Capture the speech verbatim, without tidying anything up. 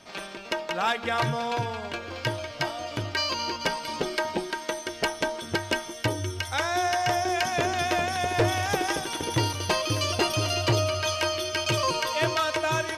लाग्या मोह ए मातारी